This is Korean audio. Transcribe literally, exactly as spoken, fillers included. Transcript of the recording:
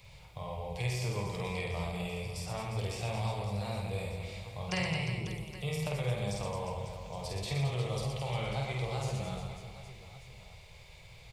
어, 페이스북 그런 게 많이 사람들이 사용하고는 하는데 어, 네. 인스타그램에서 어, 제 친구들과 소통을 하기도 하지만